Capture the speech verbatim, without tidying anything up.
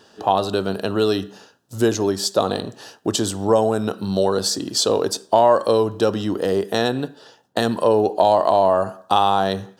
positive and, and really visually stunning, which is Rowan Morrissey. So it's R O W A N M O R R I